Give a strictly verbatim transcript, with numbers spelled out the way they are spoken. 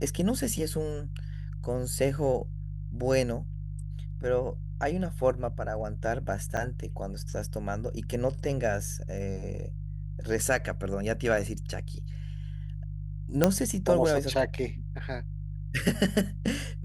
Es que no sé si es un consejo bueno, pero hay una forma para aguantar bastante cuando estás tomando y que no tengas eh, resaca, perdón, ya te iba a decir Chucky. No sé si tú alguna Famoso vez has... Chaque. Ajá.